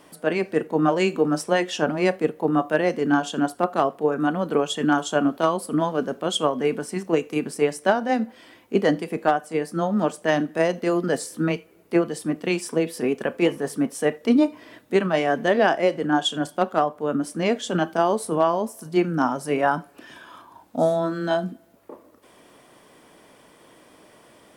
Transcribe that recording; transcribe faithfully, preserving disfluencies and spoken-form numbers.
par iepirkuma līguma slēgšanu, iepirkuma par ēdināšanas pakalpojuma nodrošināšanu Talsu novada pašvaldības izglītības iestādēm, identifikācijas numurs T N P divdesmit divdesmit trīs Slīpsvītra piecdesmit septiņi, pirmajā daļā ēdināšanas pakalpojuma sniegšana Talsu valsts ģimnāzijā. Un